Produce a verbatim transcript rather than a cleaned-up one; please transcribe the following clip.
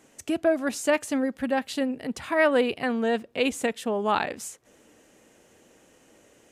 skip over sex and reproduction entirely and live asexual lives.